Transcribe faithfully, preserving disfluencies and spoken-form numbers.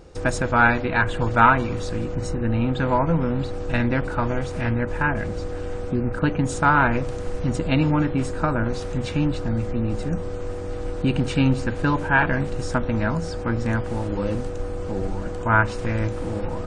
Specify the actual values so you can see the names of all the rooms and their colors and their patterns. You can click inside into any one of these colors and change them if you need to. You can change the fill pattern to something else, for example wood or plastic or